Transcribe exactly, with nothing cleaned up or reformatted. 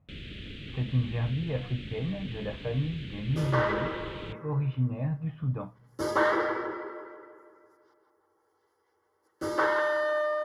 C'est une gerbille africaine de la famille des libellés et originaire du Soudan.